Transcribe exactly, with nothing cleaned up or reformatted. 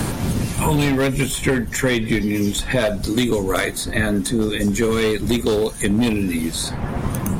Only registered trade unions had legal rights and to enjoy legal immunities.